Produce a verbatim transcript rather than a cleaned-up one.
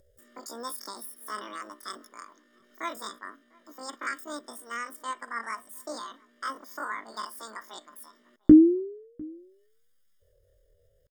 which in this case center around the tenth road. For example, if we approximate this non-spherical bubble as a sphere, as before, we get a single frequency.